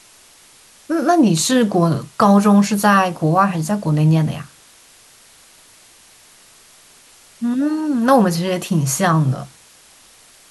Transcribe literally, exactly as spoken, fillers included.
那那你是国高中是在国外还是在国内念的呀？嗯，那我们其实也挺像的。